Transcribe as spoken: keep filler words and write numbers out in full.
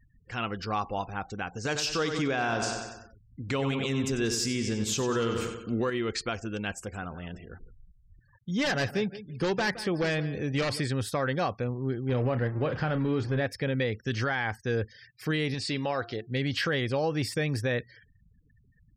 kind of a drop-off after that. Does that strike you as going into this season sort of where you expected the Nets to kind of land here? Yeah, and I think go back to when the offseason was starting up and we, you know, wondering what kind of moves the Nets going to make, the draft, the free agency market, maybe trades, all these things that